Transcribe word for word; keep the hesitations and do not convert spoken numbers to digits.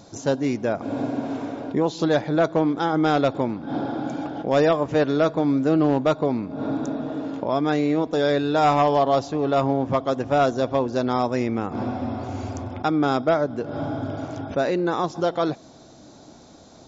سديدا يصلح لكم أعمالكم ويغفر لكم ذنوبكم ومن يطع الله ورسوله فقد فاز فوزا عظيما. أما بعد، فإن أصدق الحديث